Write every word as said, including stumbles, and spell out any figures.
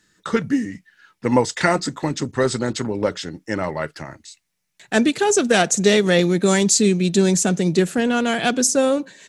could be the most consequential presidential election in our lifetimes. And because of that, today, Ray, we're going to be doing something different on our episode.